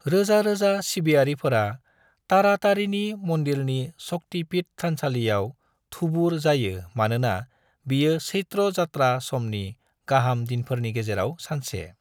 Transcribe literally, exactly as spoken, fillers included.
रोजा-रोजा सिबियारिफोरा तारातारिणी मन्दिरनि शक्ति पीठ थानसालियाव थुबुर जायो मानोना बेयो चैत्र यात्रा समनि गाहाम दिनफोरनि गेजेराव सानसे।